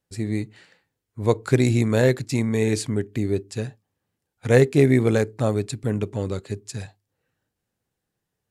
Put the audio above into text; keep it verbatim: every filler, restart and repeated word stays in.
ਸੀ ਵੀ ਵੱਖਰੀ ਹੀ ਮਹਿਕ ਚੀਮੇ ਇਸ ਮਿੱਟੀ ਵਿੱਚ ਹੈ, ਰਹਿ ਕੇ ਵੀ ਵਲੈਤਾਂ ਵਿੱਚ ਪਿੰਡ ਪਾਉਂਦਾ ਖਿੱਚ ਹੈ।